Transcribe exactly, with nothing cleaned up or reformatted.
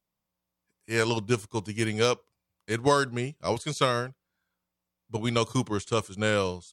he had a little difficulty getting up. It worried me. I was concerned. But we know Cooper is tough as nails.